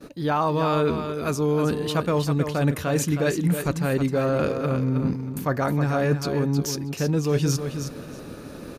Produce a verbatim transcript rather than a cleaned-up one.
Ja, aber also, also ich habe ja auch ich so eine kleine so Kreisliga-Innenverteidiger-Vergangenheit ähm, und kenne solche, solche